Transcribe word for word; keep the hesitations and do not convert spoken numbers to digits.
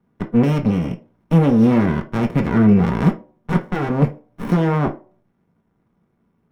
Maybe in a year I could earn that. Um, so